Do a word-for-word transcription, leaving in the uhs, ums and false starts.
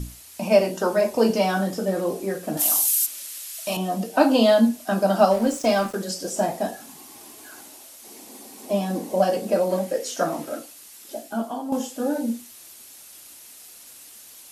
headed directly down into their little ear canal. And again, I'm going to hold this down for just a second and let it get a little bit stronger. I'm almost through.